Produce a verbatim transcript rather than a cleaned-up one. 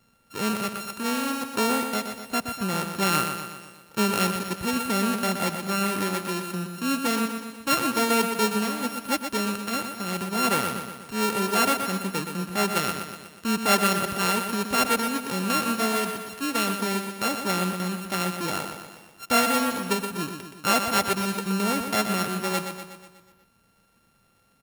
in extreme or exceptional drought. In anticipation of a dry irrigation season, Mountain Village is now restricting outside watering through a water conservation program. The program applies to properties in Mountain Village, Ski Ranches, Oak Run, and Skyfield. Starting this week, all properties north of Mountain Village